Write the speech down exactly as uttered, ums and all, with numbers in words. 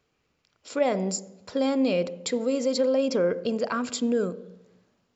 Friends planned to visit later in the afternoon.